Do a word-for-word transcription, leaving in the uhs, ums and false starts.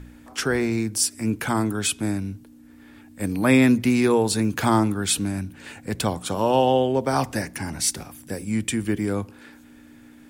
trades and congressmen and land deals and congressmen. It talks all about that kind of stuff, that YouTube video.